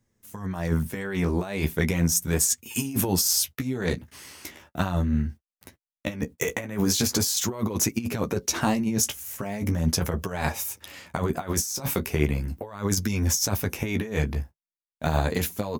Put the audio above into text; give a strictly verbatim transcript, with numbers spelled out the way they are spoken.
for my very life against this evil spirit. Um, and, and it was just a struggle to eke out the tiniest fragment of a breath. I, w- I was suffocating, or I was being suffocated. Uh, it felt